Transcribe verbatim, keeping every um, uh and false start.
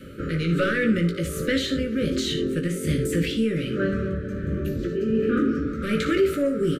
An environment especially rich for the sense of hearing. By twenty-four weeks,